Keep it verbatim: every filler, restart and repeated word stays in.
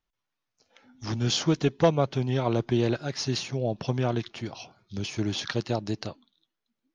Vous ne souhaitez pas maintenir l'A P L accession en première lecture, monsieur le secrétaire d'État.